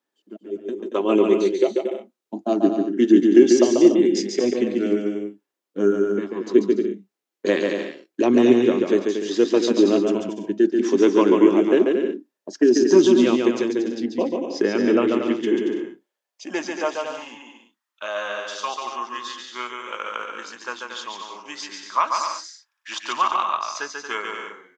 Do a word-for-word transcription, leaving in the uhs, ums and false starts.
notamment les Mexicains. On parle de plus de deux cent mille Mexicains qui veulent euh, rentrer. L'Amérique, en fait, je ne sais pas si Donald Trump, peut-être qu'il faudrait qu'on le lui rappelle, parce que les États-Unis, en fait, c'est un mélange de cultures. Si les États-Unis euh, sont aujourd'hui ce que euh, les États-Unis sont aujourd'hui, c'est grâce justement à cette, euh,